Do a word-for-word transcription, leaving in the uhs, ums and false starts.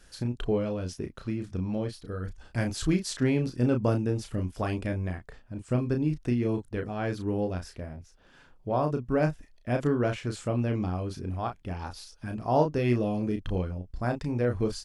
in toil as they cleave the moist earth, and sweet streams in abundance from flank and neck, and from beneath the yoke their eyes roll askance, while the breath ever rushes from their mouths in hot gas, and all day long they toil, planting their hoofs